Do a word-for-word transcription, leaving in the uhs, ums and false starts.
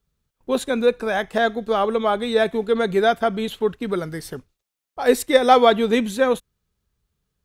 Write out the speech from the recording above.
उसके अंदर क्रैक है, कोई प्रॉब्लम आ गई है क्योंकि मैं गिरा था बीस फुट की बुलंदी से। इसके अलावा जो रिब्स हैं